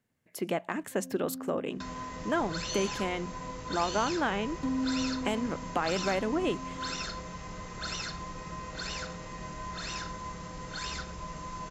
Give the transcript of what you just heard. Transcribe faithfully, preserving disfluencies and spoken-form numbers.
to get access to those clothing. No, they can log online and buy it right away.